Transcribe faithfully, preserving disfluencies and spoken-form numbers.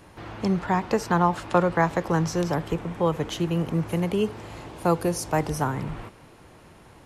In practice, not all photographic lenses are capable of achieving infinity focus by design.